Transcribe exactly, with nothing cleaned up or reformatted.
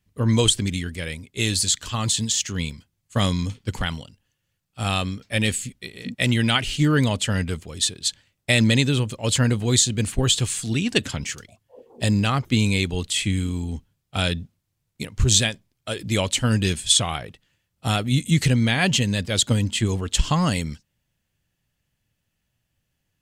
or most of the media you're getting, is this constant stream from the Kremlin. Um, and if and you're not hearing alternative voices. And many of those alternative voices have been forced to flee the country and not being able to uh, you know, present uh, the alternative side. Uh, you, you can imagine that that's going to, over time,